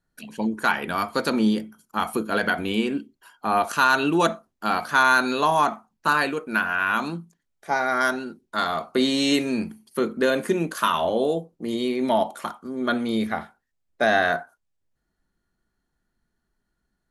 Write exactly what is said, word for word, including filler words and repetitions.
ฟงไก่เนาะก็จะมีอ่าฝึกอะไรแบบนี้อ่าคานลวดอ่าคานลอดใต้ลวดหนามคานอ่าปีนฝึกเดินขึ้นเขามีหมอบคละมันมีค่ะแต่